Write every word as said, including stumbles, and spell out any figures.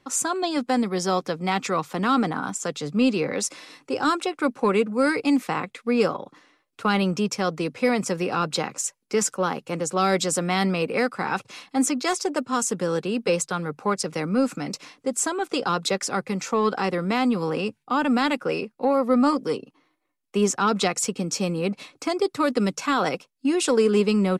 While some may have been the result of natural phenomena, such as meteors, the object reported were in fact real. Twining detailed the appearance of the objects, disc-like and as large as a man-made aircraft, and suggested the possibility, based on reports of their movement, that some of the objects are controlled either manually, automatically, or remotely. These objects, he continued, tended toward the metallic, usually leaving no